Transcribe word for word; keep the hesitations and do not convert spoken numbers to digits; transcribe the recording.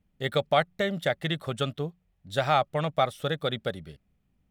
ଏକ part time ଚାକିରି ଖୋଜନ୍ତୁ ଯାହା ଆପଣ ପାର୍ଶ୍ୱରେ କରିପାରିବେ ।